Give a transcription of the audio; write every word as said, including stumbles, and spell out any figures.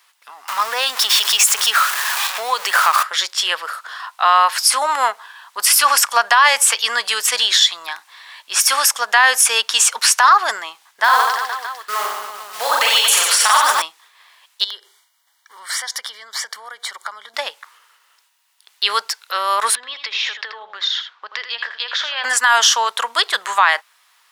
маленьких якихось таких подихах життєвих. В цьому, от з цього складається іноді оце рішення. І з цього складаються якісь обставини, да, от, ну, Бог дає ці обставини, і все ж таки він все творить руками людей. І от е, розуміти, що ти робиш, от як, якщо я не знаю, що от робити, от буває,